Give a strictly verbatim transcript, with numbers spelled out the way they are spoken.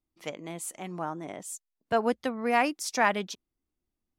fitness and wellness. But with the right strategy